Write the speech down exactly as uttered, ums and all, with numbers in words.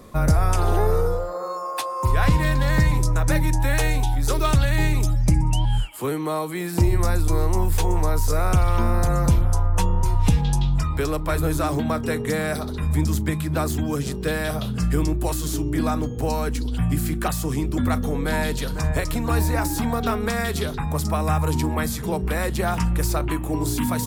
E aí, neném, na bag tem visão do além. Foi mal, vizinho, mas vamos fumaçar. Pela paz nós arruma até guerra, vindo os peques das ruas de terra. Eu não posso subir lá no pódio e ficar sorrindo pra comédia. É que nós é acima da média, com as palavras de uma enciclopédia. Quer saber como se faz